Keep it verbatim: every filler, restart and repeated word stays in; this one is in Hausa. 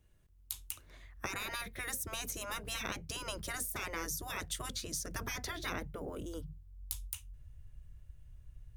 A ranar Kirsimeti, mabiya addinin Kirista na zuwa coci su gabatar da addu'o'i.